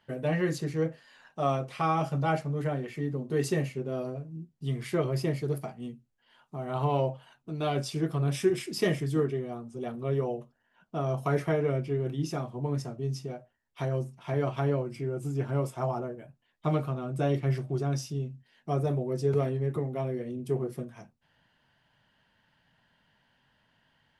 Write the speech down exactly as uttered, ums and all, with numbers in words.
但是其实，呃，它很大程度上也是一种对现实的影射和现实的反应啊。然后，那其实可能是是现实就是这个样子，两个有呃怀揣着这个理想和梦想，并且还有还有还有这个自己很有才华的人，他们可能在一开始互相吸引，然后在某个阶段因为各种各样的原因就会分开。